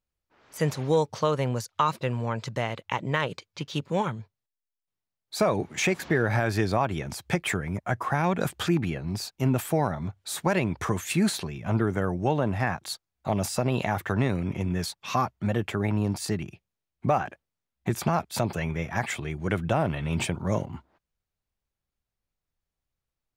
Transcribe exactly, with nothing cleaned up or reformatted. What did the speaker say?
since wool clothing was often worn to bed at night to keep warm. So, Shakespeare has his audience picturing a crowd of plebeians in the Forum sweating profusely under their woolen hats on a sunny afternoon in this hot Mediterranean city. But it's not something they actually would have done in ancient Rome.